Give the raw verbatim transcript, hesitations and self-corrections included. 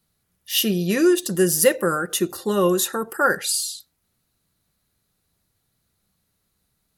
She used the zipper to close her purse.